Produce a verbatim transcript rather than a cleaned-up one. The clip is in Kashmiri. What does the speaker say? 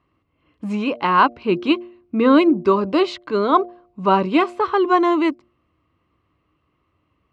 ز یہ ایپ ہیکہ میٲنۍ دۄہ دش کٲم واریاہ سہل بنٲوتھ۔